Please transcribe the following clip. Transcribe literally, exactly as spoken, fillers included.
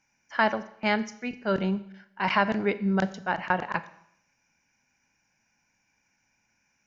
titled Hands-Free Coding. I haven't written much about how to actually